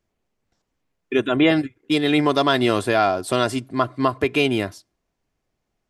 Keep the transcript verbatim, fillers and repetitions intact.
Pero también tiene el mismo tamaño, o sea, son así más, más pequeñas.